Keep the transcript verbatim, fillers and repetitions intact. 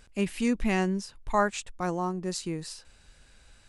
A few pens parched by long disuse.